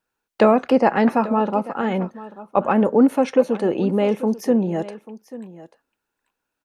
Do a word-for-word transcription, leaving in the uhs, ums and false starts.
Dort geht er einfach mal drauf ein, ob eine unverschlüsselte E-Mail funktioniert.